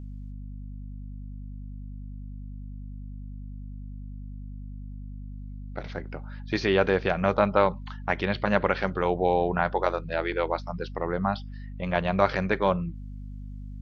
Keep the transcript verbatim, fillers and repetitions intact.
Perfecto. Sí, sí, ya te decía, no tanto. Aquí en España, por ejemplo, hubo una época donde ha habido bastantes problemas engañando a gente con